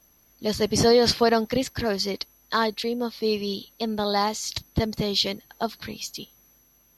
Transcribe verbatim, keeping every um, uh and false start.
Los episodios fueron "Criss Crossed", "I Dream of Phoebe" y "The Last Temptation of Christy".